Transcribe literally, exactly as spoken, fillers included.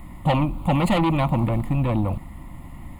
ผมผมไม่ใช่ลิฟต์นะผมเดินขึ้นเดินลง